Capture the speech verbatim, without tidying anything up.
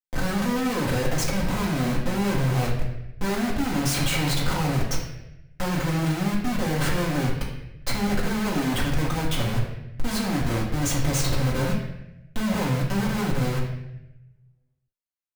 However, as companion or overhead, there are beings who choose to call it. I would remain and be there for a week, to make arrange with her culture, presumably unsophisticated, and then I would leave her.